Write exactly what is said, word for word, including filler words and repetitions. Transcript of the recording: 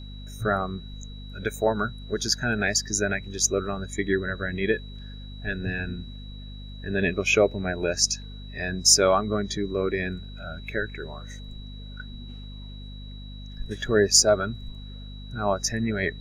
from a deformer, which is kind of nice because then I can just load it on the figure whenever I need it, and then and then it'll show up on my list. And so I'm going to load in a character morph, Victoria seven, and I'll attenuate